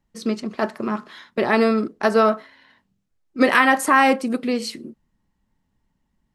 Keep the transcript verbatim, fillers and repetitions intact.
das Mädchen platt gemacht. Mit einem, also mit einer Zeit, die wirklich